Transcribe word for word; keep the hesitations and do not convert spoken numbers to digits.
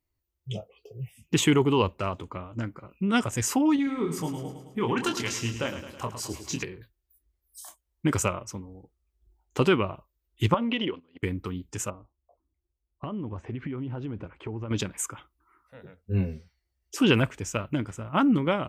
なるほどね。で、収録どうだったとか、なんか、なんかね、そういう、その、要は俺たちが知りたいのは多分そっちで、なんかさ、その、例えば、エヴァンゲリオンのイベントに行ってさ、庵野がセリフ読み始めたら興ざめじゃないですか。うん。そうじゃなくてさ、なんかさ、庵野が